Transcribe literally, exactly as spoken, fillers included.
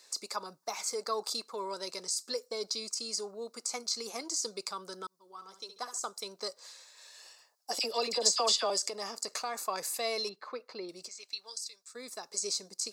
to become a better goalkeeper, or are they going to split their duties, or will potentially Henderson become the number one? I think that's something that I think Ole Gunnar Solskjaer is going to have to clarify fairly quickly, because if he wants to improve that position, particularly